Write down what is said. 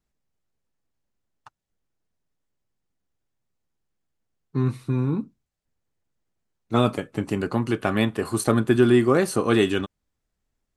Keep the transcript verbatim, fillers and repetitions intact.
Ujú. No, te, te entiendo completamente. Justamente yo le digo eso. Oye, yo no